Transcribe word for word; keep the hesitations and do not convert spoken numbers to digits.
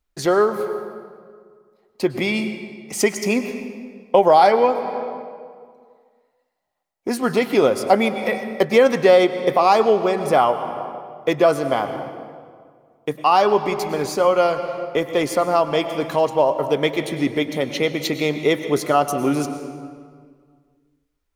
deserve to be sixteenth over Iowa? This is ridiculous. I mean, at the end of the day, if Iowa wins out, it doesn't matter. If Iowa beats Minnesota, if they somehow make the college ball, or if they make it to the Big Ten championship game, if Wisconsin loses,